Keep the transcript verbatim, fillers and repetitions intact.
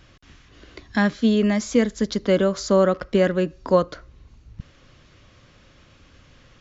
афина сердце четырех сорок первый год